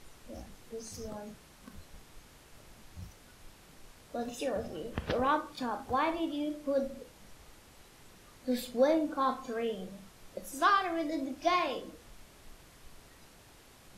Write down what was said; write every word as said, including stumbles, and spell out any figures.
Yeah, this one. Like seriously, Rob Top, why did you put the swing cop train? It's not even in the game.